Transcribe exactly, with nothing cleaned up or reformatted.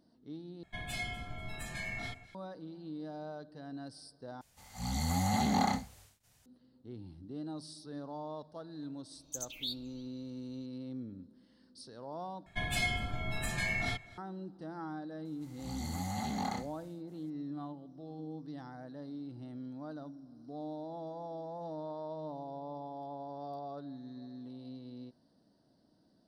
وإياك نستعين اهدنا الصراط المستقيم صراط أنعمت عليهم غير المغضوب عليهم ولا الضالين.